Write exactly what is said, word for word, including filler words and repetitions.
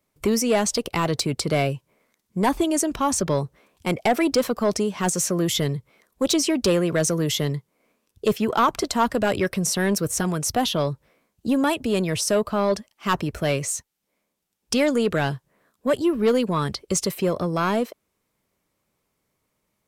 enthusiastic attitude today. Nothing is impossible, and every difficulty has a solution, which is your daily resolution. If you opt to talk about your concerns with someone special, you might be in your so-called happy place. Dear Libra, what you really want is to feel alive